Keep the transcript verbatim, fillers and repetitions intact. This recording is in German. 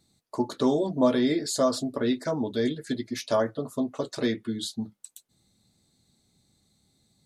Cocteau und Marais saßen Breker Modell für die Gestaltung von Porträtbüsten.